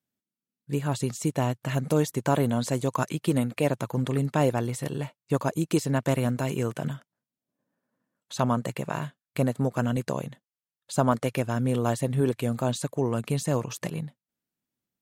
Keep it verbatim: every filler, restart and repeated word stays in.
Vihasin sitä, että hän toisti tarinansa joka ikinen kerta, kun tulin päivälliselle, joka ikisenä perjantai-iltana. Samantekevää, kenet mukanani toin. Samantekevää, millaisen hylkiön kanssa kulloinkin seurustelin.